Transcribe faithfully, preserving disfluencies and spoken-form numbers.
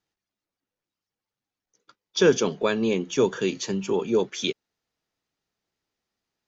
这种观念就可以称作诱骗。